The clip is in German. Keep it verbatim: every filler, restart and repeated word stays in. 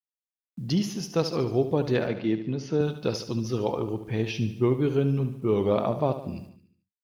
Dies ist das Europa der Ergebnisse, das unsere europäischen Bürgerinnen und Bürger erwarten.